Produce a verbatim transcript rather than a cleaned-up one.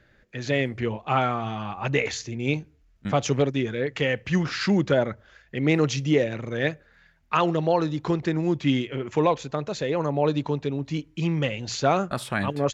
esempio, a, a Destiny, mm. faccio per dire, che è più shooter e meno G D R, ha una mole di contenuti, Fallout settantasei ha una mole di contenuti immensa, ha una